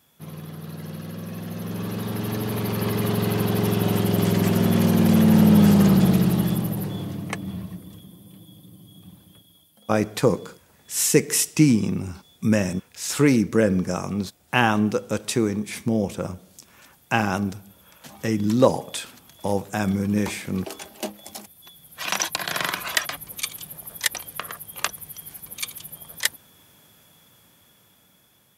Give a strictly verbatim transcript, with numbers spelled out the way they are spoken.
I took sixteen men, three Bren guns and a two-inch mortar and a lot of ammunition.